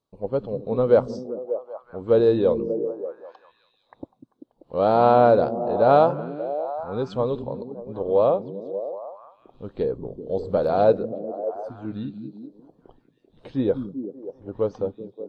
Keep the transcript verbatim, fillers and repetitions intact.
Donc en fait, on, on inverse. On veut aller ailleurs, nous. Voilà. Et là, on est sur un autre endroit. Ok, bon, on se balade. C'est joli. Clear. C'est quoi ça?